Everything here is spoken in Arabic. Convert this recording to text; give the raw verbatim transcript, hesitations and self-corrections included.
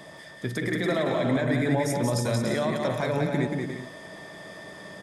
تفتكري كده لو اجنبي جه مصر مثلا ايه اكتر حاجه ممكن